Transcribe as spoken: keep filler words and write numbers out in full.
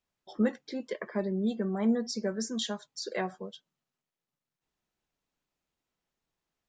auch Mitglied der Akademie gemeinnütziger Wissenschaften zu Erfurt.